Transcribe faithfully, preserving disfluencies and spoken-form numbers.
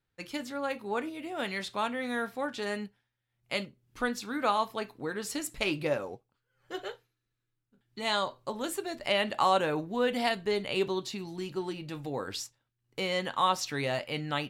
The kids are like, what are you doing? You're squandering our fortune. And Prince Rudolph, like, where does his pay go? Now, Elizabeth and Otto would have been able to legally divorce in Austria in